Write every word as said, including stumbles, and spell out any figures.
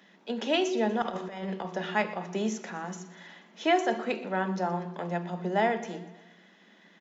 In case you are not a fan of the hype of these cars, here's a quick rundown on their popularity.